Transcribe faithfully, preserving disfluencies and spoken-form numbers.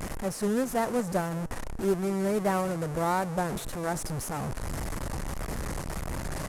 As soon as that was done, Evening lay down on the broad bench to rest himself.